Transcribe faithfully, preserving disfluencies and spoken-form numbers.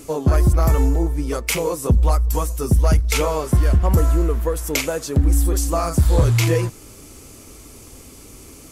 But life's not a movie, our tours are blockbusters like Jaws. I'm a universal legend, we switch lives for a day.